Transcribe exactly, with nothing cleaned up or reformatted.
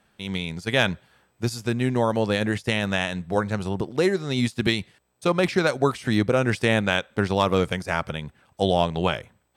any means. Again, this is the new normal. They understand that, and boarding time is a little bit later than they used to be. So make sure that works for you, but understand that there's a lot of other things happening along the way.